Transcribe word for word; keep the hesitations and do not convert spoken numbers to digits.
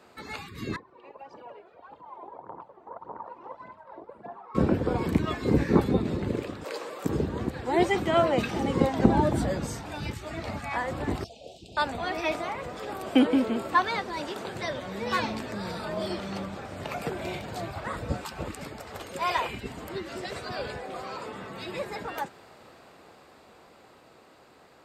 Where is it going? Can it go in the waters? Come here. Come here.